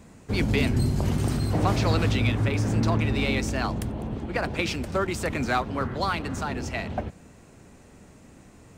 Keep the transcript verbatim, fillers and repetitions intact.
Where you been? Functional imaging interface isn't talking to the A S L. We got a patient thirty seconds out and we're blind inside his head.